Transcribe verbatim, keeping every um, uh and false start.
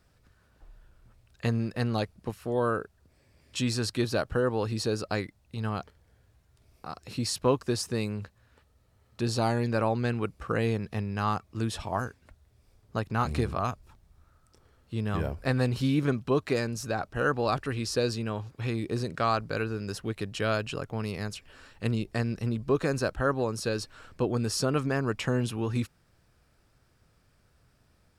And and like before Jesus gives that parable, he says, I, you know, uh, he spoke this thing desiring that all men would pray and, and not lose heart, like not mm. give up, you know? Yeah. And then he even bookends that parable after he says, you know, hey, isn't God better than this wicked judge? Like when he answers, and he, and, and he bookends that parable and says, but when the Son of Man returns, will he